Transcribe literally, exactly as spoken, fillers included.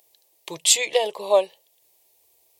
butylalkohol,